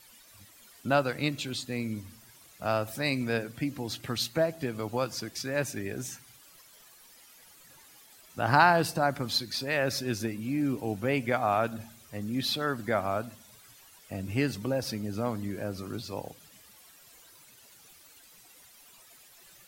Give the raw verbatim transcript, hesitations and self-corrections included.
Another interesting uh, thing, that people's perspective of what success is. The highest type of success is that you obey God and you serve God, and His blessing is on you as a result.